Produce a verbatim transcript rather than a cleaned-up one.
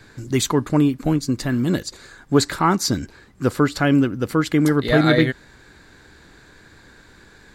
They scored twenty-eight points in ten minutes. Wisconsin, the first time, the, the first game we ever played yeah, in the Big